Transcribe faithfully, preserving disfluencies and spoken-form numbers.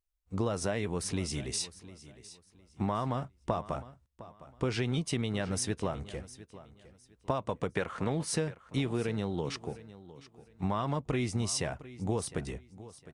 Глаза его слезились. «Мама, папа, пожените меня на Светланке». Папа поперхнулся и выронил ложку. Мама, произнеся: «Господи,